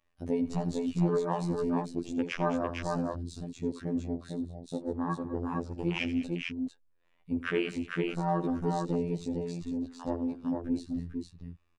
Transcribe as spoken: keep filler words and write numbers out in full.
The intense curiosity which the trial summons into criminals is a remarkable application, increasing crowd of this day to extent wholly unprecedented.